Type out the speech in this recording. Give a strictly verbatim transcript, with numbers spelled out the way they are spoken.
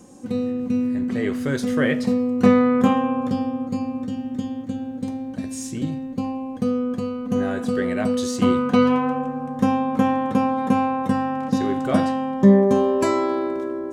and play your first fret. That's C. Now let's bring it up to C. So we've got